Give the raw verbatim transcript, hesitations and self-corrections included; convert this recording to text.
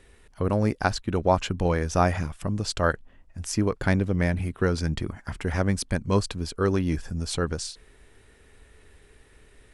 I would only ask you to watch a boy as I have from the start and see what kind of a man he grows into after having spent most of his early youth in the service.